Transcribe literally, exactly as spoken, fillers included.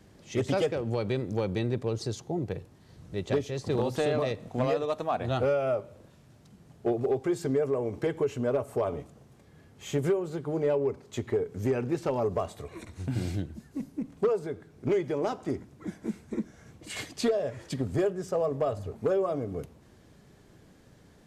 Știți că vorbim, vorbim de produse scumpe. Deci, deci aceste opțiuni de... Cu valoare adăugată mare. Da. Uh, oprit să merg la un Peco și mi-era foame. Și vreau să zic un iaurt, ci că verde sau albastru. Bă, zic, nu-i din lapte? Ce aia? Ci că verde sau albastru? Băi, oameni buni.